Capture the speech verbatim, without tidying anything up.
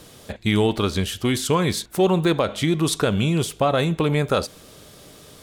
e outras instituições, foram debatidos caminhos para a implementação